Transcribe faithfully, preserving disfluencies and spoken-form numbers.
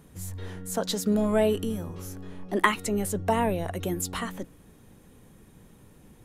such as moray eels, and acting as a barrier against pathogens.